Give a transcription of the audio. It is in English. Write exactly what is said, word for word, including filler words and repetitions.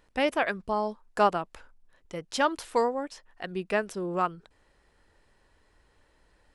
Peter and Paul got up. They jumped forward and began to run.